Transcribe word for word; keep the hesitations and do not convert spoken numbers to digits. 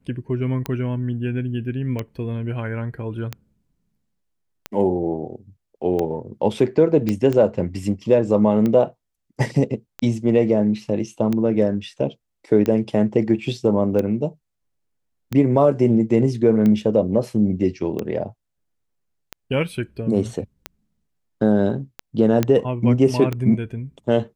gibi kocaman kocaman midyeleri yedireyim bak tadına bir hayran kalacaksın. O o o sektör de bizde zaten. Bizimkiler zamanında İzmir'e gelmişler, İstanbul'a gelmişler. Köyden kente göçüş zamanlarında bir Mardinli deniz görmemiş adam nasıl midyeci olur ya? Gerçekten mi? Neyse. Ee, genelde Abi bak midye sö- Mardin dedin. Heh,